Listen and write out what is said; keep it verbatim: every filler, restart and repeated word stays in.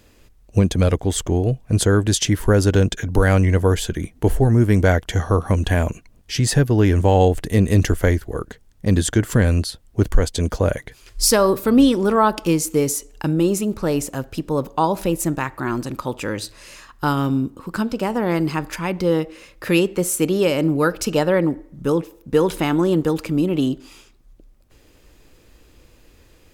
went to medical school, and served as chief resident at Brown University before moving back to her hometown. She's heavily involved in interfaith work and is good friends with Preston Clegg. So for me, Little Rock is this amazing place of people of all faiths and backgrounds and cultures um, who come together and have tried to create this city and work together and build build family and build community.